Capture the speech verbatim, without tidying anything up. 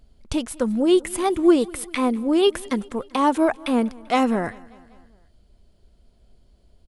It takes them weeks and weeks and weeks and forever and ever.